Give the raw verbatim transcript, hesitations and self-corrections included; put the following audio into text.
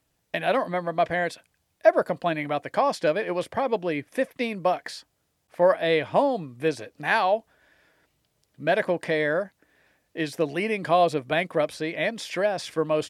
And I don't remember my parents ever complaining about the cost of it. It was probably fifteen bucks for a home visit. Now, medical care is the leading cause of bankruptcy and stress for most